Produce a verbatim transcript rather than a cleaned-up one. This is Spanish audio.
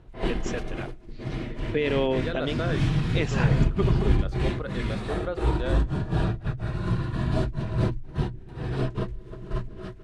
etcétera. Pero ya también las hay. Exacto. En las compras, en las compras pues ya hay.